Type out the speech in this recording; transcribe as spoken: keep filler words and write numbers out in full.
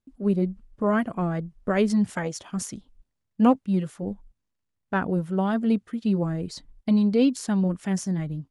quick-witted, bright-eyed, brazen-faced hussy, not beautiful, but with lively, pretty ways, and indeed somewhat fascinating.